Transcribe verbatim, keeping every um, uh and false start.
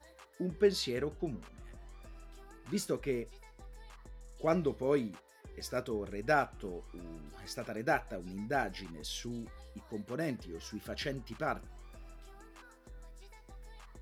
un pensiero comune, visto che quando poi è stato redatto, è stata redatta un'indagine sui componenti o sui facenti parte